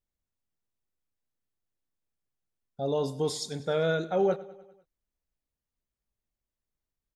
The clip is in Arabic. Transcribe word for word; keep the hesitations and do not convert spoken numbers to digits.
خلاص، بص انت الاول.